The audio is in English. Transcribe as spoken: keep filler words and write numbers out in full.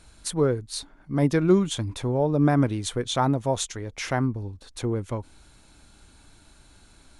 His words made allusion to all the memories which Anne of Austria trembled to evoke.